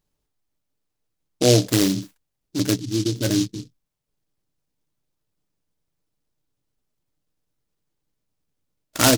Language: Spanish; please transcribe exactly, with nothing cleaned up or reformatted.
Ok, ok, es diferente. Ah,